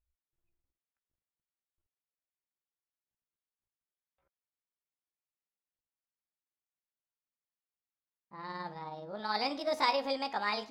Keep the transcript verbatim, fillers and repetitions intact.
हाँ भाई, वो नॉलन की तो सारी फिल्में कमाल की